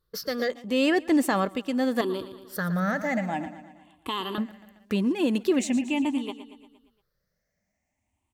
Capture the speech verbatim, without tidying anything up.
പ്രശ്നങ്ങൾ ദൈവത്തിന് സമർപ്പിക്കുന്നത് തന്നെ സമാധാനമാണ്. കാരണം പിന്നെ എനിക്ക് വിഷമിക്കേണ്ടതില്ല.